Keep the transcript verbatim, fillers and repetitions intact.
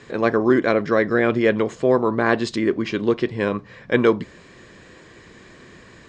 and like a root out of dry ground. He had no form or majesty that we should look at him, and no